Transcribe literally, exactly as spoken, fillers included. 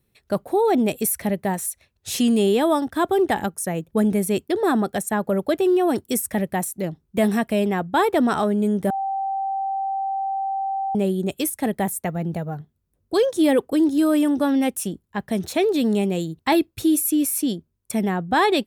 ga kowanne iskar gas shine yawan carbon dioxide wanda zai ɗumama ƙasa gwargwadon yawan iskar gas ɗin. Don haka yana ba da ma'aunin ga yanayi na iskar gas daban-daban. Ƙungiyar ƙungiyoyin gwamnati akan canjin yanayi I P C C tana ba da